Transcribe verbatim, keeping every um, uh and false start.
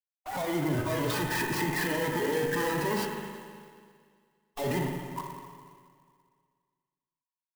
five, five or six, six uh, kilometers. I did